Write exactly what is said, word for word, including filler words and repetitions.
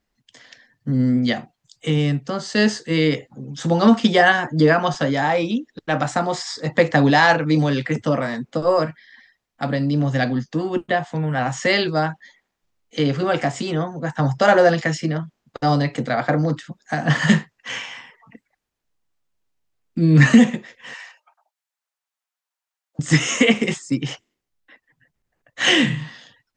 Mm, ya. Eh, entonces, eh, supongamos que ya llegamos allá y la pasamos espectacular, vimos el Cristo Redentor, aprendimos de la cultura, fuimos a la selva, eh, fuimos al casino, gastamos toda la plata en el casino, vamos a tener que trabajar mucho. Mm, sí, sí.